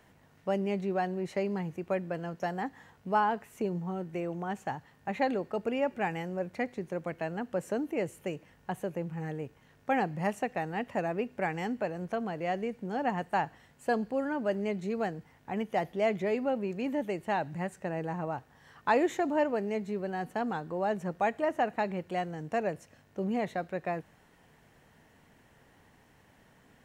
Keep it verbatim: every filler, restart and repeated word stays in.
वन्यजीवांविषयी माहितीपट बनवताना वाघ, सिंह, देवमासा अशा लोकप्रिय प्राण्यांवरच्या चित्रपटांना पसंती असते असं ते म्हणाले. पण अभ्यासकांना ठराविक प्राण्यांपर्यंत मर्यादित न राहता संपूर्ण वन्यजीवन आणि त्यातल्या जैवविविधतेचा अभ्यास करायला हवा. आयुष्यभर वन्यजीवनाचा मागोवा झपाटल्यासारखा घेतल्यानंतरच तुम्ही अशा प्रकार